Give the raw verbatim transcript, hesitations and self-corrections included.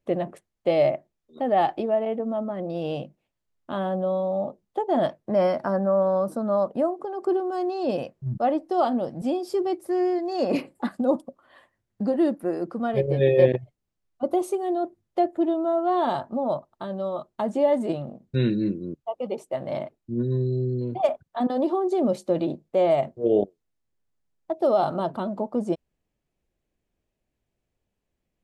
てなくて、ただ言われるままに、あの、ただね、あの、その四駆の車に、うん。割とあの人種別にあのグループ組まれてて、えー、私が乗った車はもうあのアジア人うんうんだけでしたね。うん。うーん。で、あの日本人も一人いて、おあとはまあ韓国人